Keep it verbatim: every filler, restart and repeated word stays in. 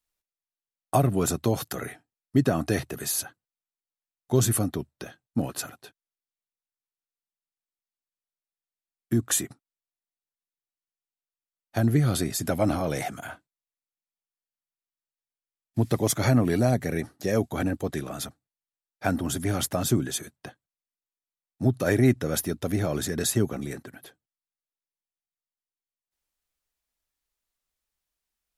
Arvoisa tohtori, mitä on tehtävissä? Così fan tutte, Mozart. Yksi. Hän vihasi sitä vanhaa lehmää. Mutta koska hän oli lääkäri ja Eukko hänen potilaansa, hän tunsi vihastaan syyllisyyttä. Mutta ei riittävästi, jotta viha olisi edes hiukan lientynyt.